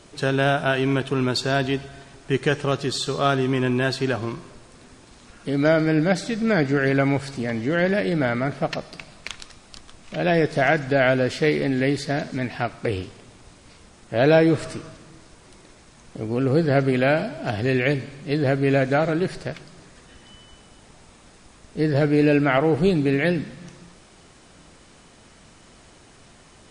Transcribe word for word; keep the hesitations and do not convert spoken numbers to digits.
ابتلى أئمة المساجد بكثرة السؤال من الناس لهم. إمام المسجد ما جعل مفتيا، جعل إماما فقط، فلا يتعدى على شيء ليس من حقه، فلا يفتي. يقول له اذهب إلى أهل العلم، اذهب إلى دار الإفتاء، اذهب إلى المعروفين بالعلم.